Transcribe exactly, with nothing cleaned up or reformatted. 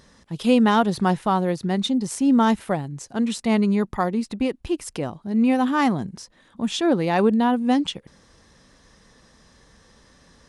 I came out, as my father has mentioned, to see my friends, understanding your parties to be at Peekskill and near the Highlands, or surely I would not have ventured."